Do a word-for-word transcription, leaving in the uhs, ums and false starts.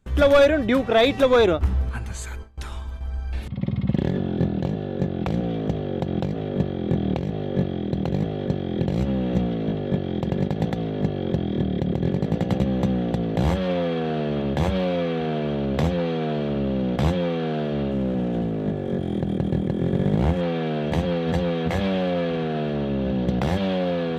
லெஃப்ட்ல போயிரும், டியூக் ரைட்ல போயிரும். அந்த சத்தம்